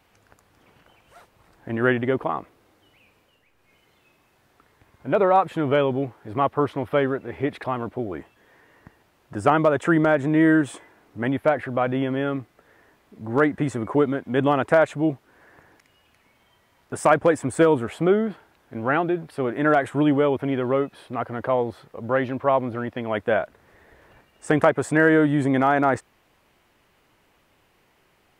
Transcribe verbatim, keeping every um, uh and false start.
and you're ready to go climb. Another option available is my personal favorite, the Hitch Climber pulley. Designed by the Tree Imagineers, manufactured by D M M. Great piece of equipment, midline attachable. The side plates themselves are smooth and rounded, so it interacts really well with any of the ropes, not going to cause abrasion problems or anything like that. Same type of scenario, using an ionized